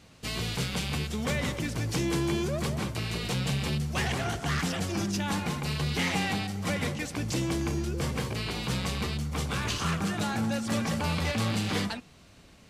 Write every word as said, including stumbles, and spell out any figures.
The way you kiss me too. When it goes like a new child. Yeah, the way you kiss me too. My heart delight, that's what you are getting.